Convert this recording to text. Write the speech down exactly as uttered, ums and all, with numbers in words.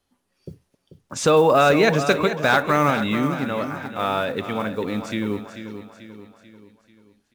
So, uh, yeah, just a quick background on you, you know, uh, if you want to go into